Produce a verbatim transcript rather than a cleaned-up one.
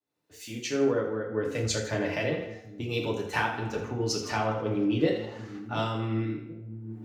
future where, where, where things are kind of headed, being able to tap into pools of talent when you need it. Um,